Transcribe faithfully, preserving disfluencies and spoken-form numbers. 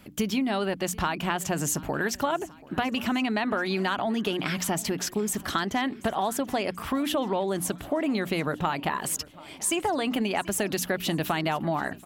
Did you know that this podcast has a supporters club? By becoming a member, you not only gain access to exclusive content, but also play a crucial role in supporting your favorite podcast. See the link in the episode description to find out more.